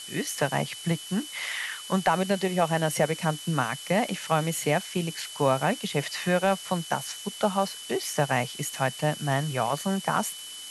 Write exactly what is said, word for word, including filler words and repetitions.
Österreich blicken und damit natürlich auch einer sehr bekannten Marke. Ich freue mich sehr. Felix Goral, Geschäftsführer von Das Futterhaus Österreich, ist heute mein Jauseln-Gast.